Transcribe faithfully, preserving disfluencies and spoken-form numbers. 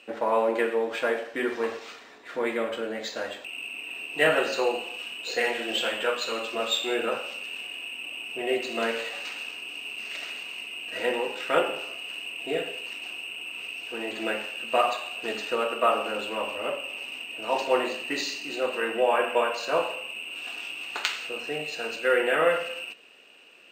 file and get it all shaped beautifully before you go into the next stage. Now that it's all sanded and shaped up so it's much smoother, we need to make the handle at the front here. We need to make the butt, we need to fill out the butt of that as well, right? And the whole point is this is not very wide by itself, sort of thing, so it's very narrow.